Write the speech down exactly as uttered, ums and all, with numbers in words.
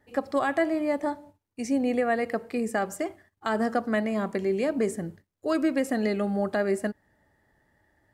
एक कप तो आटा ले लिया था, इसी नीले वाले कप के हिसाब से आधा कप मैंने यहाँ पे ले लिया बेसन। कोई भी बेसन ले लो, मोटा बेसन।